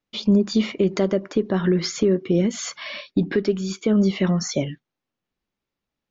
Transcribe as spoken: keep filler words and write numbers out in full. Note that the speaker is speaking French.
définitif est adapté par le C E P S, il peut exister un différentiel.